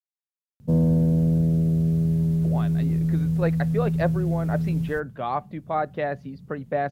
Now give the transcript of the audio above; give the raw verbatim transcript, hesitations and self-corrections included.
One, because it's like I feel like everyone I've seen Jared Goff do podcasts. He's pretty fast.